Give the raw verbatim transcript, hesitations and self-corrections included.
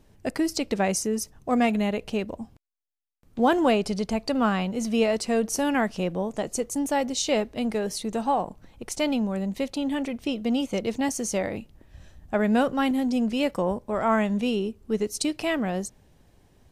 acoustic devices, or magnetic cable. One way to detect a mine is via a towed sonar cable that sits inside the ship and goes through the hull, extending more than fifteen hundred feet beneath it if necessary. A remote mine hunting vehicle, or R M V, with its two cameras,